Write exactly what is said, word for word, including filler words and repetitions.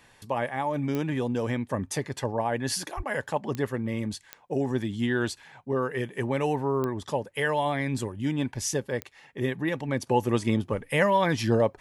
by Alan Moon, who you'll know him from Ticket to Ride. And this has gone by a couple of different names over the years, where it, it went over, it was called Airlines or Union Pacific. It re-implements both of those games, but Airlines Europe